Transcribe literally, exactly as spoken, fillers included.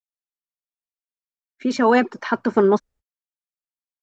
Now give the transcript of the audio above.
في شوايه بتتحط في النص.